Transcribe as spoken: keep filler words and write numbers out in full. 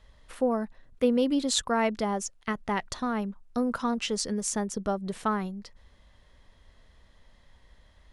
four. They may be described as, at that time, unconscious in the sense above defined.